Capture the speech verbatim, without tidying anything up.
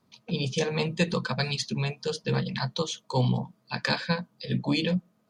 Inicialmente tocaban instrumentos de vallenatos como la caja, el güiro.